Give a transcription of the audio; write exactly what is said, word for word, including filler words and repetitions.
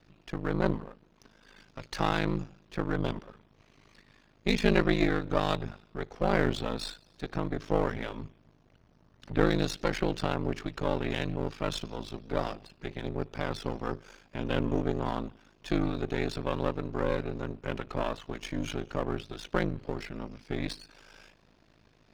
to remember. A time to remember. Each and every year, God requires us to come before him during a special time which we call the annual festivals of God, beginning with Passover and then moving on to the days of unleavened bread and then Pentecost, which usually covers the spring portion of the feast.